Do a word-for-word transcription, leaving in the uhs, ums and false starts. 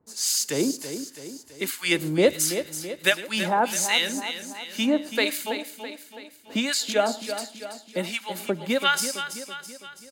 state, if we admit that we have sinned, he is faithful, he is just, and he will forgive us